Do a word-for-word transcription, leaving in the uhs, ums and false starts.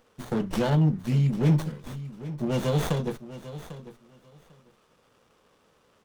for John D. Winters, who was also the, who was also the